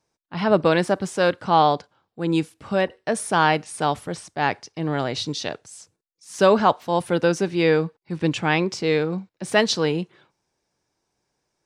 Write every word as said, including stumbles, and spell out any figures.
I have a bonus episode called When You've Put Aside Self-Respect in Relationships. So helpful for those of you who've been trying to essentially